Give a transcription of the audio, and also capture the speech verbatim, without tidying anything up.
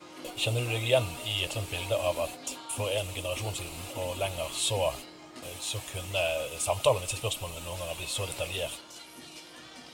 Kjenner du deg igjen i et sånt bilde av at for en generasjon siden og lenger så, så kunne samtalen med disse spørsmålene noen ganger bli så detaljert